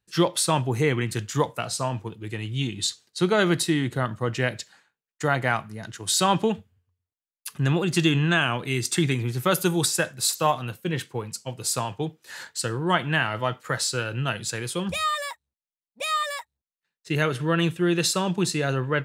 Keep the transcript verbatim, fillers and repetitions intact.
drop sample here, we need to drop that sample that we're going to use. So we'll go over to current project, drag out the actual sample. And then what we need to do now is two things. We need to first of all set the start and the finish points of the sample. So right now, if I press a note, say this one. See how it's running through this sample? See how the red